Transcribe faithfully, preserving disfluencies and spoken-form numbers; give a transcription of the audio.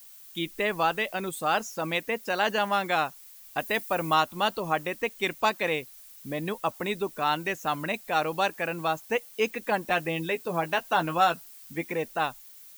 ਕੀਤੇ ਵਾਅਦੇ ਅਨੁਸਾਰ ਸਮੇਂ 'ਤੇ ਚਲਾ ਜਾਵਾਂਗਾ ਅਤੇ ਪਰਮਾਤਮਾ ਤੁਹਾਡੇ 'ਤੇ ਕਿਰਪਾ ਕਰੇ ਮੈਨੂੰ ਆਪਣੀ ਦੁਕਾਨ ਦੇ ਸਾਹਮਣੇ ਕਾਰੋਬਾਰ ਕਰਨ ਵਾਸਤੇ ਇੱਕ ਘੰਟਾ ਦੇਣ ਲਈ ਤੁਹਾਡਾ ਧੰਨਵਾਦ। ਵਿਕਰੇਤਾ